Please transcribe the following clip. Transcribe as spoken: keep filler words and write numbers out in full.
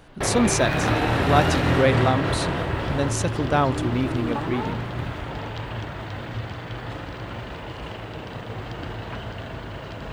At sunset, we lighted great lamps and then settled down to an evening of reading.